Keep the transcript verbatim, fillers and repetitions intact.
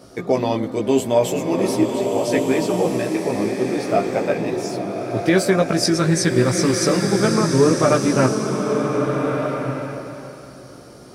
econômico dos nossos municípios, em consequência, o movimento econômico do Estado catarinense. O texto ainda precisa receber a sanção do governador para virar